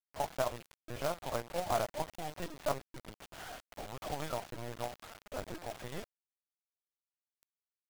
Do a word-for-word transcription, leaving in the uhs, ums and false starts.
en service déjà pour répondre à la proximité du service public. Donc vous trouvez dans ces maisons euh, des conseillers